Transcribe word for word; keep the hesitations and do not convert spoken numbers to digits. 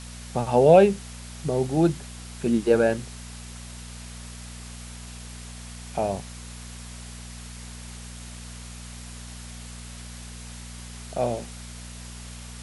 فهاواي موجود في اليابان. اه. اه.